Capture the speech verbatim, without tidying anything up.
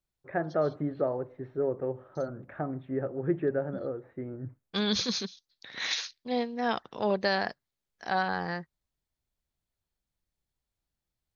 看到鸡爪，我其实我都很抗拒，我会觉得很恶心。嗯，那那我的呃